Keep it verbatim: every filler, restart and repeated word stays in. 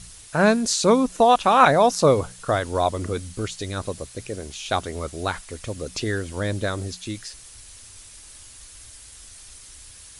"And so thought I also," cried Robin Hood, bursting out of the thicket and shouting with laughter till the tears ran down his cheeks.